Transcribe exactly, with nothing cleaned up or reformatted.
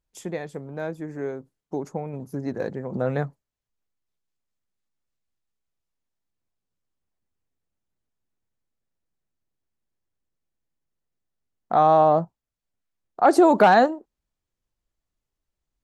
吃点什么呢？就是补充你自己的这种能量。啊，而且我感觉